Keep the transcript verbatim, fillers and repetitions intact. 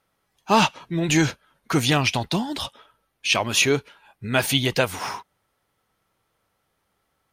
Ah! mon Dieu! que viens-je d'entendre? Cher monsieur, ma fille est à vous.